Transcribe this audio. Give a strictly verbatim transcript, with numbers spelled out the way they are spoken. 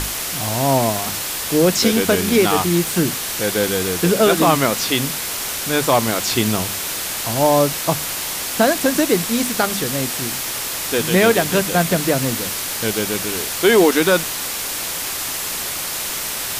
哦，国青分裂的第一次。对对对对，就是那时候还没有青，那时候还没有青哦。哦哦，反正陈水扁第一次当选那一次，对 对, 对, 对, 对, 对，没有两颗子弹掉掉那个。对对对对对，所以我觉得